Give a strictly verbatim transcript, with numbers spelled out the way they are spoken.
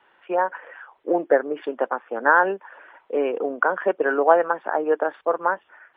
un permiso internacional, eh, un canje, pero luego además hay otras formas